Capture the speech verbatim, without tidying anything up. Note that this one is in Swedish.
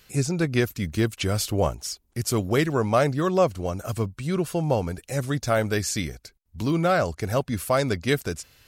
isn't a gift you give just once. It's a way to remind your loved one of a beautiful moment every time they see it. Blue Nile can help you find the gift that's...